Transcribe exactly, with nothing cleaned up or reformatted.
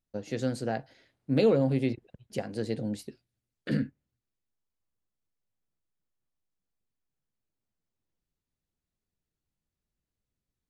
呃学生时代，没有人会去讲这些东西的。